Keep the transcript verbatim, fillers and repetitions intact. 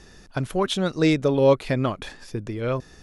"Unfortunately, the law cannot," said the Earl.